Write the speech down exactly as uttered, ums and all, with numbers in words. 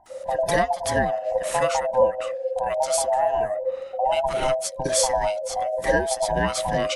From time to time, a fresh report or a distant rumor may perhaps oscillate on thousands of eyes flash